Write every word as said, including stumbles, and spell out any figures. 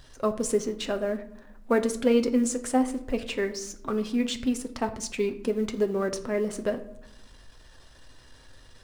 opposite each other were displayed in successive pictures on a huge piece of tapestry given to the Lords by Elizabeth.